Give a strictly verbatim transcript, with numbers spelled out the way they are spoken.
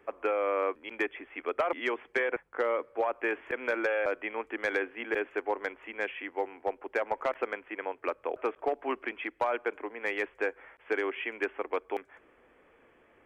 indecisivă. Dar eu sper că poate semnele din ultimele zile se vor menține și vom, vom putea măcar să menținem un platou. Scopul principal pentru mine este să reușim de sărbători